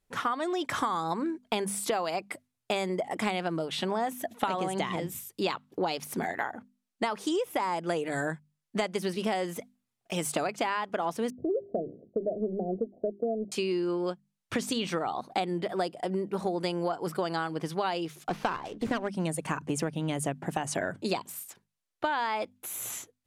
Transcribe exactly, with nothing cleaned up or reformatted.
commonly calm and stoic and kind of emotionless following like his, his yeah, wife's murder. Now, he said later that this was because his stoic dad, but also his police so that his mind could slip into procedural and like holding what was going on with his wife aside. He's not working as a cop. He's working as a professor. Yes. But